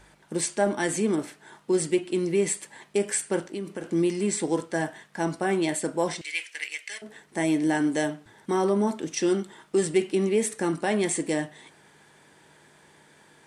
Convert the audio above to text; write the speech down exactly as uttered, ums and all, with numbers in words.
Рустам Азимов O'zbek Invest eksport-import milliy sug'urta kompaniyasi bosh direktori etib tayinlandi. Ma'lumot uchun O'zbek Invest kompaniyasiga